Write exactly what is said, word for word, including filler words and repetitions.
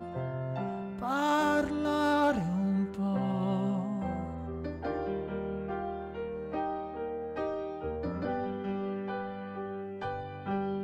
parlare un po'.